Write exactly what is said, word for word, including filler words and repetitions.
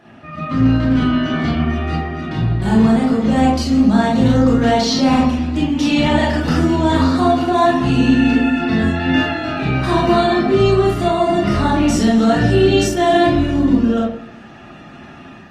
I wanna go back to my little grass shack. Tinggia like a kuah of I wanna be with all the Connies and Vahinis that I knew.